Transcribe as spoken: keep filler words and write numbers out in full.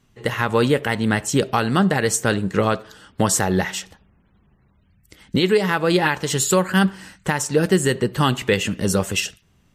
هوایی قدیمتی آلمان در استالینگراد مسلح شدند. نیروی هوایی ارتش سرخ هم تسلیحات ضد تانک بهشون اضافه شد.